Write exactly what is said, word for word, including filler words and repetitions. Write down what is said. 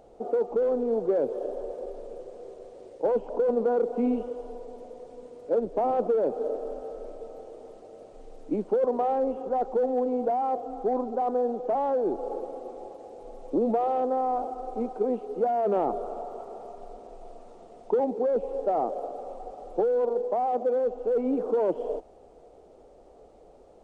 To coniuges, os convertis en padres y formáis la comunidad fundamental, humana y cristiana, compuesta por padres e hijos